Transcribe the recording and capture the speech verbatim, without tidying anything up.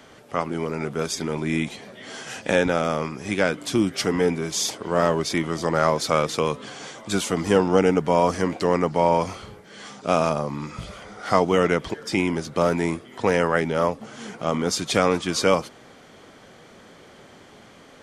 probably one of the best in the league. And um, he got two tremendous wide receivers on the outside. So just from him running the ball, him throwing the ball, um, how well their team is bonding, playing right now, um, it's a challenge itself.